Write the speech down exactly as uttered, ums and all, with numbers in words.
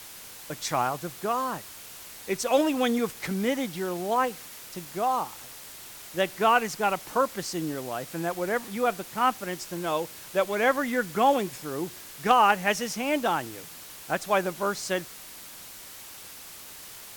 a child of God. It's only when you have committed your life to God that God has got a purpose in your life, and that whatever you have the confidence to know that whatever you're going through, God has his hand on you. That's why the verse said,